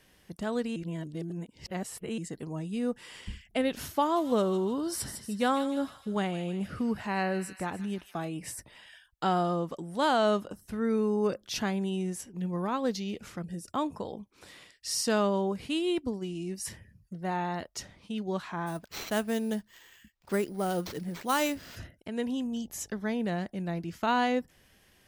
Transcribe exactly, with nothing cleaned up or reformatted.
Fidelity in S A's at N Y U, and it follows young Wang, who has gotten the advice of love through Chinese numerology from his uncle. So he believes that he will have seven great loves in his life, and then he meets Irena in ninety-five.